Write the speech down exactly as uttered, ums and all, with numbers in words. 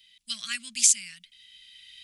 Well, I will be sad.